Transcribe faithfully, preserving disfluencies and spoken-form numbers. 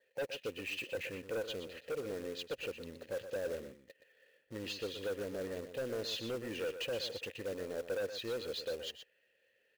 o czterdzieści osiem procent w porównaniu z poprzednim kwartałem. Minister zdrowia Marian Tomas mówi, że czas oczekiwania na operację został